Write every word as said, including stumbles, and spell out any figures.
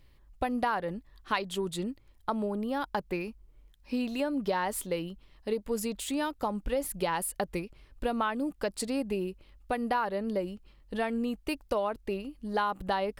ਭੰਡਾਰਨ hydrogen, ammonia ਅਤੇ helium gas ਲਈ ਰਿਪੋਜ਼ਿਟਰੀਆਂ, compress gas ਅਤੇ ਪ੍ਰਮਾਣੂ ਕਚਰੇ ਦੇ ਭੰਡਾਰਨ ਲਈ ਰਣਨੀਤਕ ਤੌਰ ਤੇ ਲਾਭਦਾਇਕ